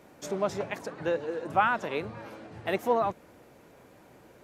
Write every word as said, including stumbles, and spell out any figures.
Dus toen was hij echt de, het water in. En ik vond het